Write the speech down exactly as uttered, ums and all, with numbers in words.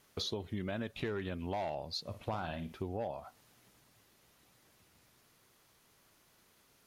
universal humanitarian laws applying to war.